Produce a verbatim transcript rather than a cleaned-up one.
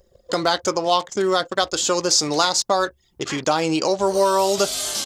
Welcome back to the walkthrough. I forgot to show this in the last part. If you die in the overworld,